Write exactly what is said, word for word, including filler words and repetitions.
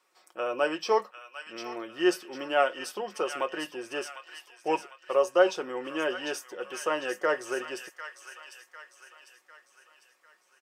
новичок, есть у меня инструкция, смотрите, здесь под раздачами у меня есть описание, как зарегистрировать.